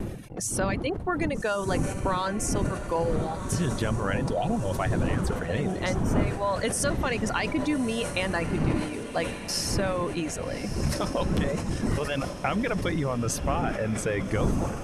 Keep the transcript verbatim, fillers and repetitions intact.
So I think we're going to go like bronze, silver, gold. Just jump right into it. I don't know if I have an answer for any of these. And say, well, it's so funny because I could do me and I could do you, like so easily. Okay. Well, then I'm going to put you on the spot and say go for it.